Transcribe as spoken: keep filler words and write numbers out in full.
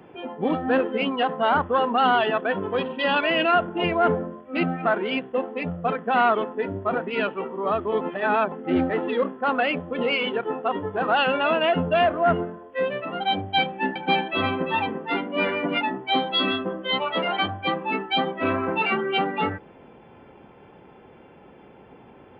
Un persignato a maia, bet poi sciame nativa, si sparito, si spargaro, si sparvieso, fruago creati, che si urca me in cuglia, sta sevella nel terra.